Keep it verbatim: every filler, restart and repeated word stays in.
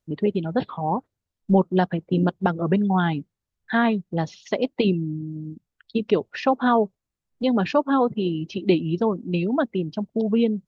để thuê thì nó rất khó. Một là phải tìm mặt bằng ở bên ngoài, hai là sẽ tìm như kiểu shop house. Nhưng mà shop house thì chị để ý rồi, nếu mà tìm trong khu viên